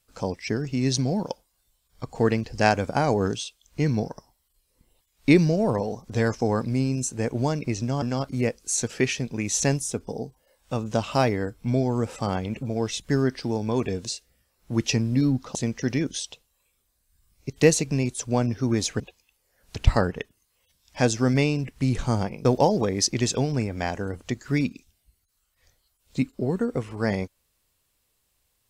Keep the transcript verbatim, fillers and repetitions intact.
culture, he is moral. According to that of ours, immoral. Immoral, therefore, means that one is not, not yet sufficiently sensible of the higher, more refined, more spiritual motives which a new culture has introduced. It designates one who is retarded, has remained behind, though always it is only a matter of degree. The order of rank